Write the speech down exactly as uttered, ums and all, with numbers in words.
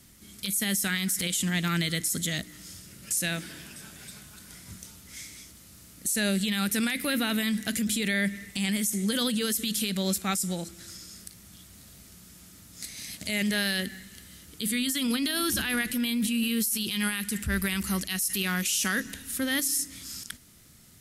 It says Science Station right on it. It's legit. So, so you know, it's a microwave oven, a computer, and as little U S B cable as possible. And uh, if you're using Windows, I recommend you use the interactive program called S D R Sharp for this.